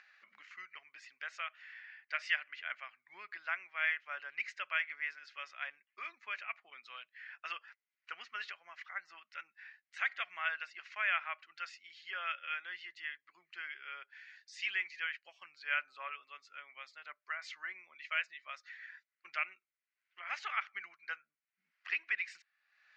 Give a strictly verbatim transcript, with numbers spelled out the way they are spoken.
gefühlt noch ein bisschen besser. Das hier hat mich einfach nur gelangweilt, weil da nichts dabei gewesen ist, was einen irgendwo hätte abholen sollen. Also, da muss man sich doch auch mal fragen, so, dann zeigt doch mal, dass ihr Feuer habt und dass ihr hier, äh, ne, hier die berühmte äh, Ceiling, die da durchbrochen werden soll und sonst irgendwas, ne, der Brass Ring und ich weiß nicht was. Und dann, du hast doch acht Minuten, dann bring wenigstens